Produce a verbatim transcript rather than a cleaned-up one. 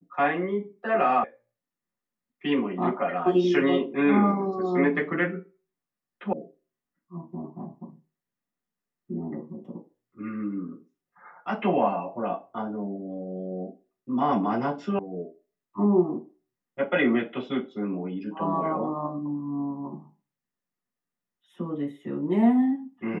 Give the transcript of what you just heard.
買いに行ったら、P もいるから、一緒に、うん、進めてくれると。はははは。なるほど。うん。あとは、ほら、あのー、まあ、真夏は、うん。やっぱりウェットスーツもいると思うよ。ああ、そうですよね。うん。